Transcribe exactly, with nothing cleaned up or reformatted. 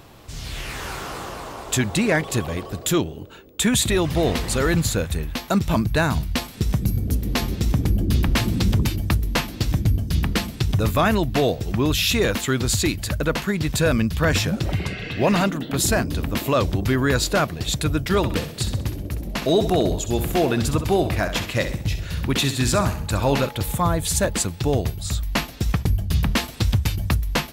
To deactivate the tool, two steel balls are inserted and pumped down. The vinyl ball will shear through the seat at a predetermined pressure. one hundred percent of the flow will be re-established to the drill bit. All balls will fall into the ball catcher cage, which is designed to hold up to five sets of balls.